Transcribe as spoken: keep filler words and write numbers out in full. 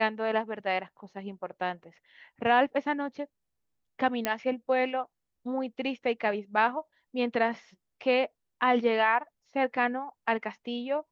hablando de las verdaderas cosas importantes. Ralph esa noche caminó hacia el pueblo muy triste y cabizbajo, mientras que al llegar cercano al castillo